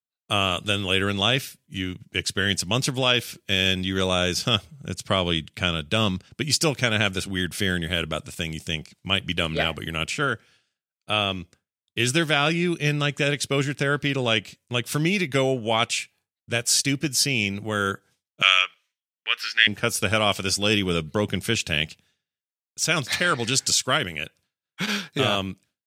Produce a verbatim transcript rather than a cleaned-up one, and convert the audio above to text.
Uh, then later in life, you experience a bunch of life and you realize, huh, it's probably kind of dumb, but you still kind of have this weird fear in your head about the thing you think might be dumb yeah. now, but you're not sure. Um, is there value in like that exposure therapy to like, like for me to go watch that stupid scene where, uh, what's his name cuts the head off of this lady with a broken fish tank? It sounds terrible just describing it. Yeah. Um,